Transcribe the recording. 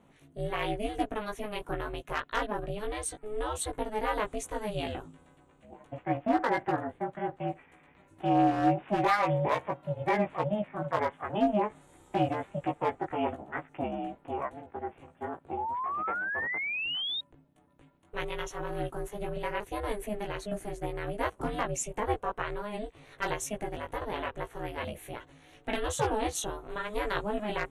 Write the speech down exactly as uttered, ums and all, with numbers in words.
La edil de Promoción Económica, Alba Briones, no se perderá la pista de hielo. Disponibilidad para todos. Yo creo que, que será las actividades allí son para las familias, pero sí que es cierto que hay algunas que, que van, por ejemplo, eh, buscando también para personas. Mañana sábado el Concello Vilagarciano enciende las luces de Navidad con la visita de Papá Noel a las siete de la tarde a la Plaza de Galicia. Pero no solo eso, mañana vuelve la